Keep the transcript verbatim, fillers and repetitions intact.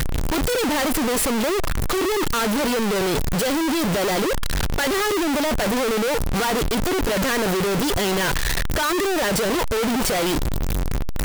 ఉత్తర భారతదేశంలో ఖుర్రం ఆధ్వర్యంలోని జహంగీర్ దళాలు పదహారు వందల పదిహేడులో వారి ఇతర ప్రధాన విరోధి అయిన కాంగ్రా రాజాను ఓడించాయి.